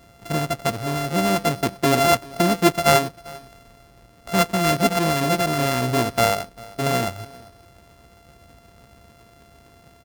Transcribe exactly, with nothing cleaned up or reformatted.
มากับผมทำงานที่นี่เป็นสิบปีแล้วคุณไม่คิดจะถ้าทำไมที่ทำงานไม่ทำงานอยู่ต่อ